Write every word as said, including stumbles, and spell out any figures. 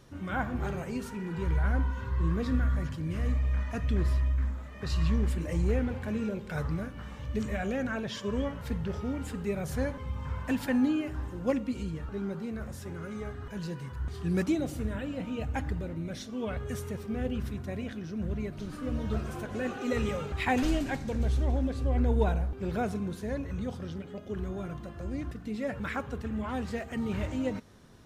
معهم الرئيس المدير العام للمجمع الكيميائي التونسي باش يجوا في الأيام القليلة القادمة للإعلان على الشروع في الدخول في الدراسات الفنية والبيئية للمدينة الصناعية الجديدة. المدينة الصناعية هي أكبر مشروع استثماري في تاريخ الجمهورية التونسية منذ الاستقلال إلى اليوم. حاليا أكبر مشروع هو مشروع نوارة للغاز المسال اللي يخرج من حقول نوارة بتطاويل في اتجاه محطة المعالجة النهائية